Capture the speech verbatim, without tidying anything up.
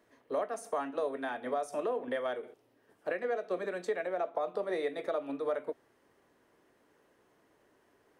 Lotus పాండ్లో ఉన్న నివాసంలో ఉండేవారు. రెండు వేల తొమ్మిది నుంచి రెండు వేల పంతొమ్మిది ఎన్నికల ముందు వరకు